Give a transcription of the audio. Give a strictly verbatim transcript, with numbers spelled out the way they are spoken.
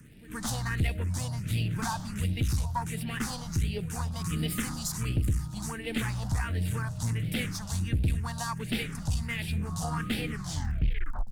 Pretend I never been a G, but I be with this shit, focus my energy. A boy making the semi squeeze. Be one of them writing ballads for a penitentiary. If you and I was meant to be natural born enemies.